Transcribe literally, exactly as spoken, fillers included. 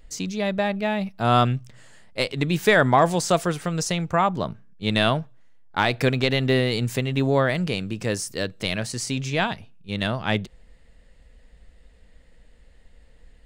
C G I bad guy. Um, to be fair, Marvel suffers from the same problem, you know? I couldn't get into Infinity War Endgame because uh, Thanos is C G I, you know? I...